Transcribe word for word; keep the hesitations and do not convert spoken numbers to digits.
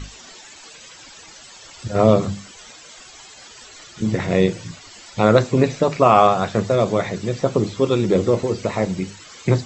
اه، دي حقيقة. انا بس نفسي اطلع عشان سبب واحد، نفسي اخد الصورة اللي بياخدوها فوق السحاب دي.